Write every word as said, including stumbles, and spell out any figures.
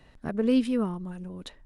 "I believe you are, my lord."